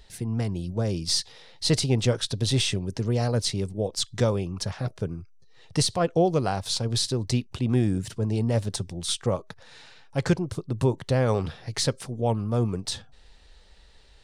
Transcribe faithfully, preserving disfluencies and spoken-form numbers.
in many ways, sitting in juxtaposition with the reality of what's going to happen. Despite all the laughs, I was still deeply moved when the inevitable struck. I couldn't put the book down, except for one moment.